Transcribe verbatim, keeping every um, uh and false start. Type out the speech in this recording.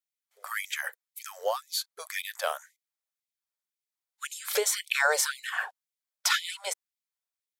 Grainger, for the ones who get it done. When you visit Arizona, time is